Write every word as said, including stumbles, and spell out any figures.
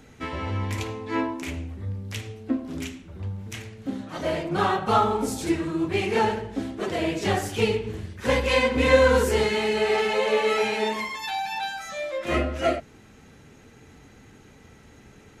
I beg my bones to be good, but they just keep clicking music. Click, click.